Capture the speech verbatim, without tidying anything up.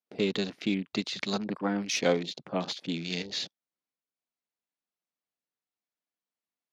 appeared at a few Digital Underground shows the past few years.